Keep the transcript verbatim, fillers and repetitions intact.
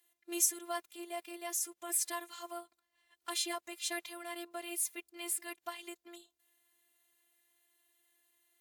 मी सुरुवात केल्या केल्या सुपरस्टार व्हावं अशी अपेक्षा ठेवणारे बरेच फिटनेस गट पाहिलेत मी.